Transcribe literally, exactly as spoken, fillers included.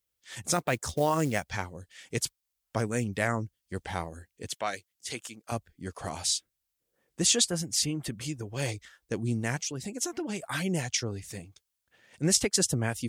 It's not by clawing at power. It's by laying down your power. It's by taking up your cross. This just doesn't seem to be the way that we naturally think. It's not the way I naturally think. And this takes us to Matthew